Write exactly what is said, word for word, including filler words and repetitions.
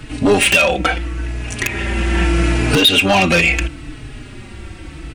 Wolf Dog. This is one of the